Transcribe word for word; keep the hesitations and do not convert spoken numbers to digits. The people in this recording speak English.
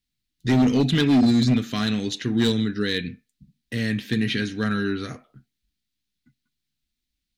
they would ultimately lose in the finals to Real Madrid and finish as runners-up.